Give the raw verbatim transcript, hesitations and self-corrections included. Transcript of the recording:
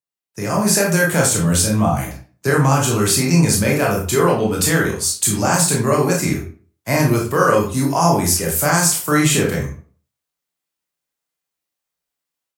They always have their customers in mind. Their modular seating is made out of durable materials to last and grow with you. And with Burrow, you always get fast, free shipping.